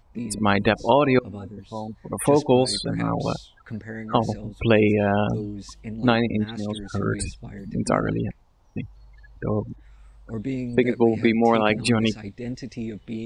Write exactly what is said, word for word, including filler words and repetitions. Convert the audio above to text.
These my depth audio for the vocals, and I'll, uh, I'll play uh, nine inch nails heard entirely. So or being I think it will be more like Johnny. Identity of being